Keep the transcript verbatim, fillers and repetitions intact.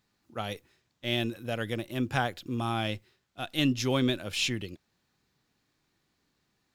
right? And that are going to impact my uh, enjoyment of shooting.